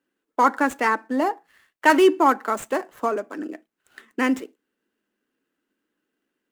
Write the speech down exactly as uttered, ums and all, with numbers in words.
Podcast ஆப்பில் கதை பாட்காஸ்ட்டை ஃபாலோ பண்ணுங்கள். நன்றி.